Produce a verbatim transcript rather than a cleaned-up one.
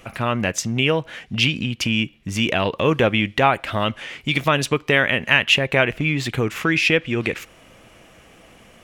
dot com. That's Neil, G E T Z L O W dot com. You can find his book there, and at checkout, if you use the code FREESHIP, you'll get